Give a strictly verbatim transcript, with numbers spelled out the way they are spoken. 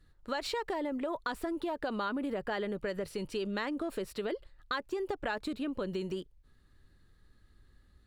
వర్షాకాలంలో అసంఖ్యాక మామిడి రకాలను ప్రదర్శించే మ్యాంగో ఫెస్టివల్ అత్యంత ప్రాచుర్యం పొందింది.